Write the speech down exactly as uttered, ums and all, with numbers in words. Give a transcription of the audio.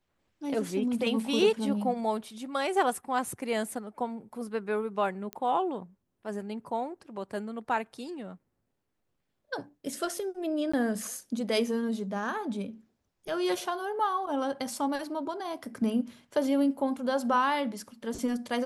Mas Eu achei vi que muita tem loucura pra vídeo com um mim. monte de mães, elas com as crianças, no- com, com os bebês reborn no colo, fazendo encontro, botando no parquinho. Não, e se fossem meninas de dez anos de idade, eu ia achar normal. Ela é só mais uma boneca, que nem fazia o encontro das Barbies, que trazia, traz